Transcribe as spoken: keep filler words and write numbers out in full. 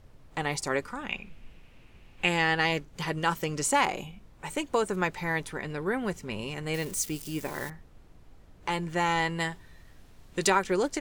And I started crying. And I had nothing to say. I think both of my parents were in the room with me, and they didn't speak either. And then the doctor looked